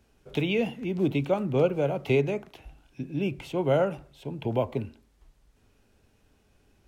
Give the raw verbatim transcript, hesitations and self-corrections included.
Godteriet i butikkene bør være tildekt like så vel som tobakken.